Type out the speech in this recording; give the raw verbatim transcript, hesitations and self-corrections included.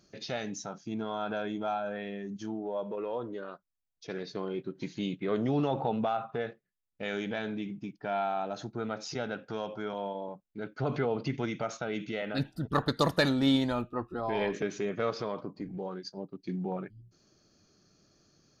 Piacenza fino ad arrivare giù a Bologna ce ne sono di tutti i tipi. Ognuno combatte e rivendica la supremazia del proprio, del proprio tipo di pasta Il, ripiena. il proprio tortellino, il Sì, proprio... sì, sì, però sono tutti buoni, sono tutti buoni.